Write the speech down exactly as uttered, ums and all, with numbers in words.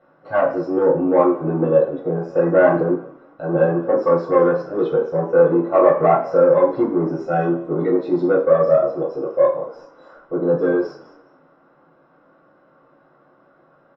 characters zero and one for the minute. I'm just going to say random, and then font size smallest, image width one thirty, colour black. So I'm keeping these the same, but we're going to choose a web browser as what's in the Firefox. What we're going to do is